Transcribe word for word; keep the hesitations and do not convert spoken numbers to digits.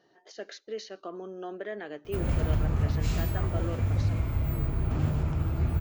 S'expressa com un nombre negatiu però representat en valor per separat.